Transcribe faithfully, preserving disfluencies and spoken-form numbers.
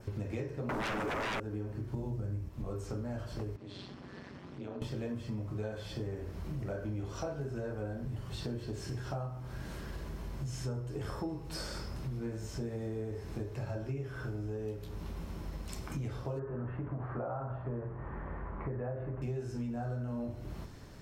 מתנגד כמובן לצד ביום כיפור, ואני מאוד שמח שיש יום שלם שמוקדש אולי במיוחד לזה, אבל אני חושב שסליחה זאת איכות וזה, זה תהליך וזה יכולת אנושית מופלאה שכדאי שתהיה זמינה לנו